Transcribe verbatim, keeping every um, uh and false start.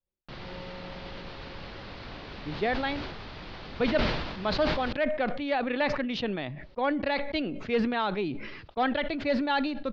Z line भाई जब muscles contract करती है, अभी रिलैक्स कंडीशन में कॉन्ट्रैक्टिंग फेज में आ गई, कॉन्ट्रैक्टिंग फेज में आ गई तो